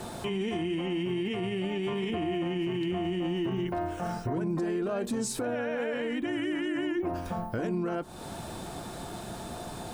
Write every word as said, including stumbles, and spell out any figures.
When daylight is fading and wrapped